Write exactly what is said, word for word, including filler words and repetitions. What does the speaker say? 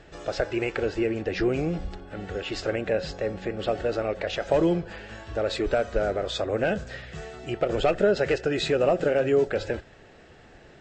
Passat dimecres, dia vint de juny, enregistrament que estem fent nosaltres en el Caixa Fòrum de la ciutat de Barcelona. I per nosaltres, aquesta edició de l'Altra Ràdio que estem